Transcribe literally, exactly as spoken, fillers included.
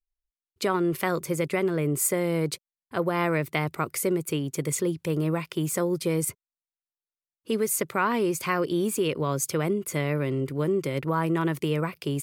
John felt his adrenaline surge, aware of their proximity to the sleeping Iraqi soldiers. He was surprised how easy it was to enter and wondered why none of the Iraqis